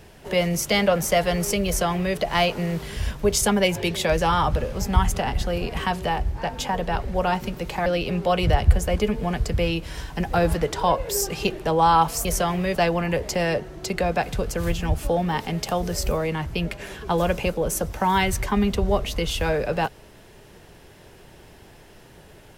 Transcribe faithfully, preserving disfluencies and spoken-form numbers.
And stand on seven, sing your song, move to eight, and which some of these big shows are, but it was nice to actually have that that chat about what I think the characters really embody that, because they didn't want it to be an over the tops hit the laughs your song move. They wanted it to to go back to its original format and tell the story, and I think a lot of people are surprised coming to watch this show about